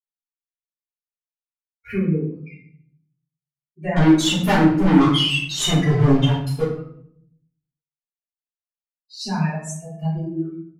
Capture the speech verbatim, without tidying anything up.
Prolog. Den tjugofemte mars tjugohundratvå. Käraste Davina.